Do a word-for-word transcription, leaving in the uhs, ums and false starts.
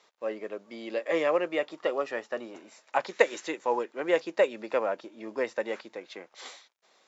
Why you gotta be like, hey, I want to be architect, what should I study? It's, architect is straightforward. Maybe architect, you become an archi- you go and study architecture.